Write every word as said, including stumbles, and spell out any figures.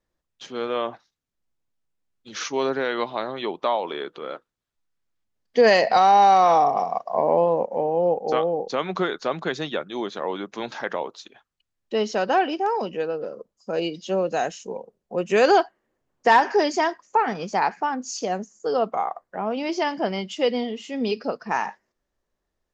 觉得你说的这个好像有道理，对。对啊，哦哦咱哦，咱们可以咱们可以先研究一下，我觉得不用太着急。对，小袋儿梨汤我觉得可以之后再说。我觉得咱可以先放一下，放前四个本儿，然后因为现在肯定确定是须弥可开，